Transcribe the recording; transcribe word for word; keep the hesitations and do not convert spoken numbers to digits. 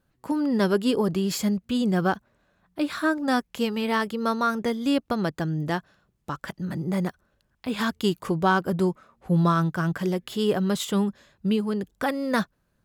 ꯀꯨꯝꯅꯕꯒꯤ audition ꯄꯤꯅꯕ ꯑꯩꯍꯥꯛꯅ ꯀꯦꯃꯦꯔꯥꯒꯤ ꯃꯃꯥꯡꯗ ꯂꯦꯞꯄ ꯃꯇꯝꯗ ꯄꯥꯈꯠꯃꯟꯗꯅ ꯑꯩꯍꯥꯛꯀꯤ ꯈꯨꯕꯥꯛ ꯑꯗꯨ ꯍꯨꯃꯥꯡ ꯀꯥꯡꯈꯠꯂꯛꯈꯤ ꯑꯃꯁꯨꯡ ꯃꯤꯍꯨꯟ ꯀꯟꯅ